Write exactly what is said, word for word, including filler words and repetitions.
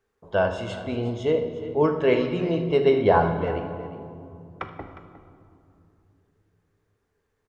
Si spinge oltre il limite degli alberi.